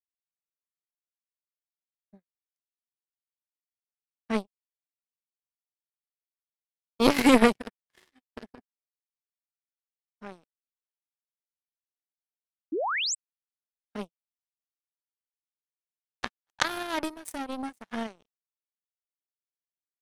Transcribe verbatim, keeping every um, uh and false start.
うん。はい。いやいやいや。はい。はい。あ、ああ、ありますあります。はい。